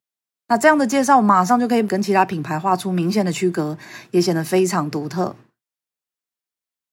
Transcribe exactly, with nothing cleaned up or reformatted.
那这样的介绍马上就可以跟其他品牌画出明显的区隔，也显得非常独特。